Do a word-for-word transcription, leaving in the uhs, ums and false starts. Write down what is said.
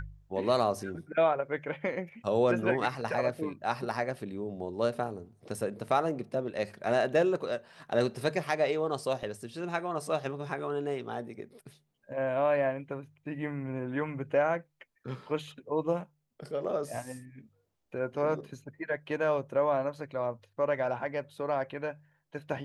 والله العظيم. لا على فكرة. هو النوم تسلك احلى حاجه على في ال- طول. احلى حاجه في اليوم، والله فعلا. انت س... انت فعلا جبتها من الاخر. انا ده اللي ك... انا كنت فاكر حاجه ايه وانا صاحي، بس مش لازم حاجه وانا صاحي، ممكن حاجه وانا نايم عادي جدا. اه آه، يعني انت بس تيجي من اليوم بتاعك، تخش الأوضة، خلاص. يعني ت- تقعد في سريرك كده وتروق على نفسك، لو هتتفرج على حاجة بسرعة كده، تفتح